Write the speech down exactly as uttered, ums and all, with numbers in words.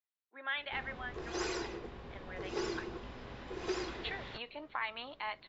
Remind everyone your website and where they can find you. Sure. You can find me at